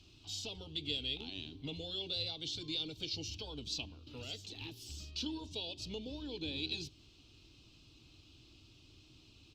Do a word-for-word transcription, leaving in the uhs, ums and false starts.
Summer beginning. I am. Memorial Day, obviously the unofficial start of summer, correct? Yes. True or false, Memorial Day is